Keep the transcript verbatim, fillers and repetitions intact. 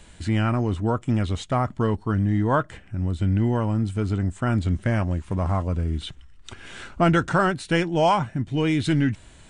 Ziana was working as a stockbroker in New York and was in New Orleans visiting friends and family for the holidays. Under current state law, employees in New